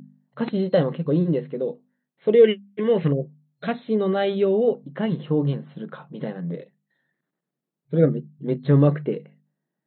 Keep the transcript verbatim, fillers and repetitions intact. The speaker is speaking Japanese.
歌詞自体も結構いいんですけど、それよりもその歌詞の内容をいかに表現するかみたいなんで、それがめめっちゃうまくて、